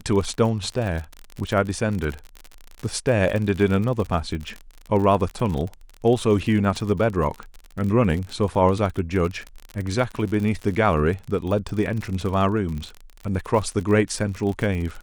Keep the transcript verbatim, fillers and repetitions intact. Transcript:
to a stone stair, which I descended. The stair ended in another passage, or rather tunnel, also hewn out of the bedrock, and running, so far as I could judge, exactly beneath the gallery that led to the entrance of our rooms, and across the great central cave.